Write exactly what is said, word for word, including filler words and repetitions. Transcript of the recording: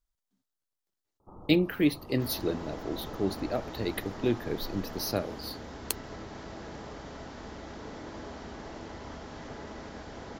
Increased insulin levels cause the uptake of glucose into the cells.